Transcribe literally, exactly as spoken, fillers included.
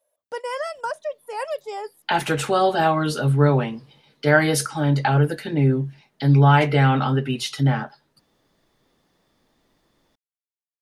Banana and mustard sandwiches! After twelve hours of rowing, Darius climbed out of the canoe and lied down on the beach to nap.